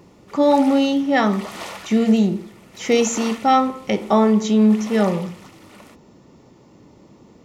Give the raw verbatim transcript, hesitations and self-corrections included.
Koh Mui Hiang Julie Tracie Pang and Ong Jin Teong